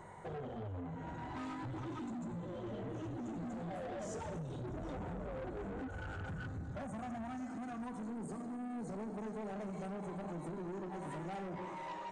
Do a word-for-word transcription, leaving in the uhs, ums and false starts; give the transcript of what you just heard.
Buenas noches, buenas noches, saludos por ahí toda la gente, buenas noches,